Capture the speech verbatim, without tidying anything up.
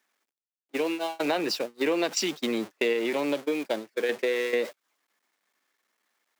いろんな、なんでしょう、いろんな地域に行って、いろんな文化に触れて、